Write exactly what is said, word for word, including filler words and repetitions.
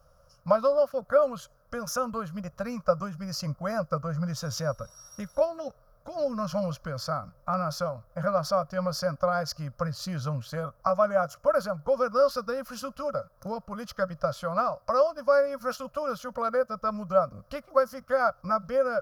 Mas nós não focamos pensando dois mil e trinta, dois mil e cinquenta, dois mil e sessenta. E como, como nós vamos pensar a nação em relação a temas centrais que precisam ser avaliados? Por exemplo, governança da infraestrutura, ou a política habitacional. Para onde vai a infraestrutura se o planeta está mudando? O que, que vai ficar na beira